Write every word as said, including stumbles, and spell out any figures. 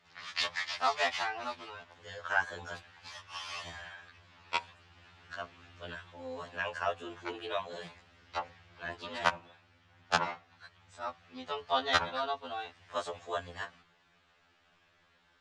เอาแก้ขางกันแล้วคุณเดี๋ยวขาขึ้นก่อนครับก่อนนะโอ้ยหนังขาวจูนพูนพี่น้องเอ้ยน่ากินแน่ครับมีต้องตอนใหญ่แล้วเราคุณน้อยพอสมควรนี่นะ